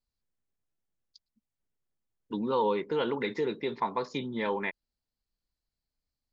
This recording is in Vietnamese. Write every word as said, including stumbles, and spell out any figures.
Đúng rồi, tức là lúc đấy chưa được tiêm phòng vaccine nhiều này.